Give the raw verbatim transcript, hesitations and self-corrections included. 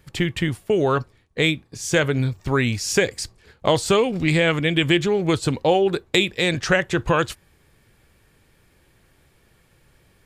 two two four, eight seven three six. Also, we have an individual with some old eight N tractor parts